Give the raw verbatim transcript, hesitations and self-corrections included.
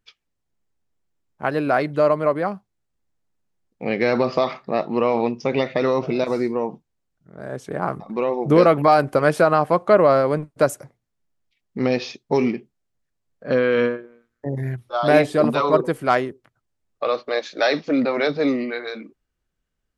هل اللعيب ده رامي ربيعة؟ إجابة صح. لا برافو، أنت شكلك حلو أوي في اللعبة دي، ماشي. برافو. ماشي يا عم. برافو دورك بجد. بقى انت. ماشي انا هفكر و... وانت اسأل. ماشي قول لي. آه، لعيب ماشي في يلا فكرت الدوري. في لعيب. خلاص ماشي، لعيب في الدوريات ال-